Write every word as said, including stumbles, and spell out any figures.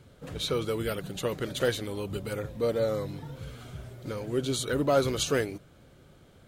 It shows that we got to control penetration a little bit better. But, um, you know, we're just, everybody's on a string.